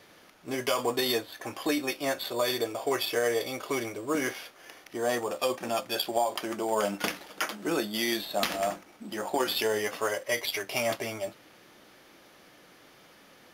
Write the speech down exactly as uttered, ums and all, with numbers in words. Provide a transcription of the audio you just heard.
New Double D is completely insulated in the hoist area, including the roof. You're able to open up this walk-through door and really use uh, your hoist area for extra camping and